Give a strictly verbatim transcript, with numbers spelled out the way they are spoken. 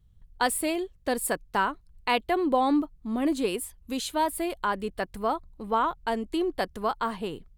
असेल तर सत्ता, ॲटम बॉम्ब म्हणजेच विश्वाचे आदितत्व वा अंतिमतत्व आहे.